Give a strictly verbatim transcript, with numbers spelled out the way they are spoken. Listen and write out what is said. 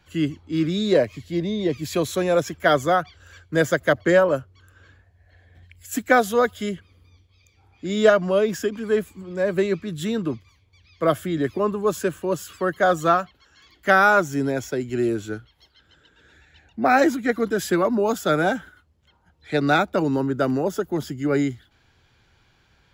que iria, que queria, que seu sonho era se casar nessa capela, se casou aqui. E a mãe sempre veio, né, veio pedindo para a filha, quando você for, for casar, case nessa igreja. Mas o que aconteceu? A moça, né? Renata, o nome da moça, conseguiu aí